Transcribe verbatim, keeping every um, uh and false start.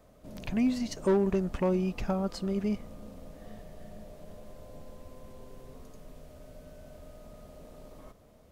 Can I use these old employee cards maybe?